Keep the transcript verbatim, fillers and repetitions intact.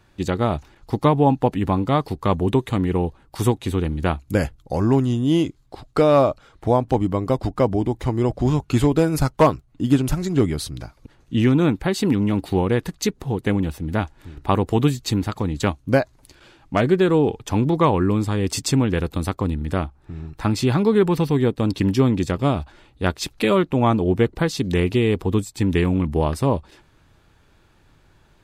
기자가 국가보안법 위반과 국가모독 혐의로 구속 기소됩니다. 네, 언론인이 국가보안법 위반과 국가모독 혐의로 구속 기소된 사건, 이게 좀 상징적이었습니다. 이유는 팔십육 년 구월의 특집호 때문이었습니다. 음. 바로 보도지침 사건이죠. 네. 말 그대로 정부가 언론사에 지침을 내렸던 사건입니다. 음. 당시 한국일보 소속이었던 김주원 기자가 약 십 개월 동안 오백팔십사 개의 보도지침 내용을 모아서